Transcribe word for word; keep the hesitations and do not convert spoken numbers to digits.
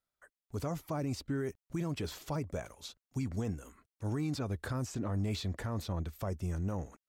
With our fighting spirit, we don't just fight battles, we win them. Marines are the constant our nation counts on to fight the unknown.